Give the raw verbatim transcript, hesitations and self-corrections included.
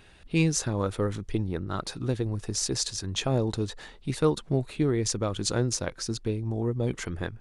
He is, however, of opinion that, living with his sisters in childhood, he felt more curious about his own sex as being more remote from him.